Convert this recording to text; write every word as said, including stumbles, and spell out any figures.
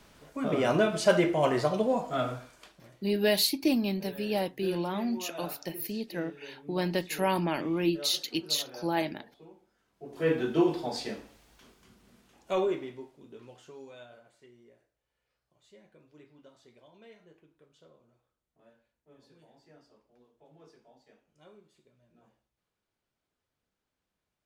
Oui, mais il y en a, ça dépend des endroits. We were sitting in the V I P lounge of the theater when the drama reached its climax. Auprès de d'autres anciens. Ah oui, mais beaucoup de morceaux assez anciens, comme voulez-vous danser grand-mère, des trucs comme ça. Là. Ouais, ouais mais c'est oui. Pas ancien ça. Pour, pour moi, c'est pas ancien. Ah oui, c'est quand même. Non.